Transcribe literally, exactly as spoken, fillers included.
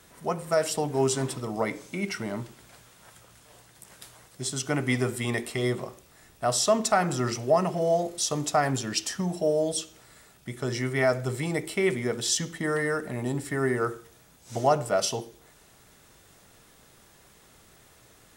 What vessel goes into the right atrium? This is going to be the vena cava. Now sometimes there's one hole, sometimes there's two holes, because you have the vena cava, you have a superior and an inferior blood vessel.